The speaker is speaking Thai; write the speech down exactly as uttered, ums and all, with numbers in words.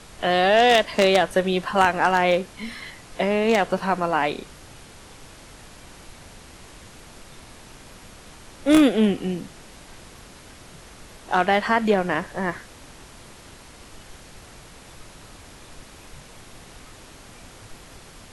เออเธออยากจะมีพลังอะไรเอออยากจะทำอะไรอืมอืมอืมเอาได้ธาตุเดียวนะอ่ะ